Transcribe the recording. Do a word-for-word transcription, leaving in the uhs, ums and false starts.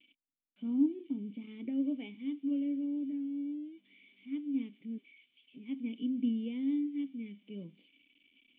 Không, phòng trà đâu có phải hát bolero đâu. Hát nhạc thường, hát nhạc indie á, hát nhạc kiểu